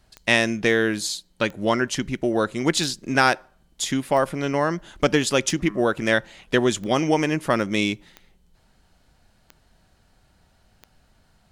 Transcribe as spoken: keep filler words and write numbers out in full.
and there's like one or two people working, which is not too far from the norm, but there's like two people working there. There was one woman in front of me.